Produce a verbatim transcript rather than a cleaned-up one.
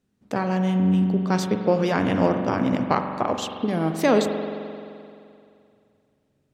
tällainen niin kuin kasvipohjainen orgaaninen pakkaus. Joo. Se olisi